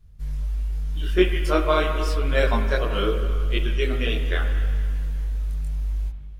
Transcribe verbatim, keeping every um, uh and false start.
Il fait du travail missionnaire en Terre-Neuve et devient américain.